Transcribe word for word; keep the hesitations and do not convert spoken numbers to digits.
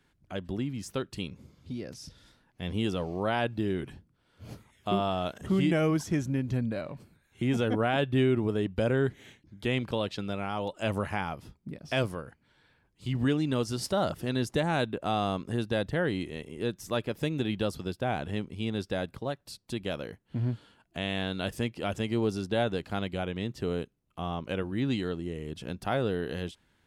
I believe he's thirteen. He is. And he is a rad dude. Who, uh, who he, knows his Nintendo? He's a rad dude with a better game collection than I will ever have. Yes. Ever. He really knows his stuff. And his dad, um, his dad Terry, it's like a thing that he does with his dad. Him, he and his dad collect together. Mm-hmm. And I think I think it was his dad that kind of got him into it um, at a really early age. And Tyler has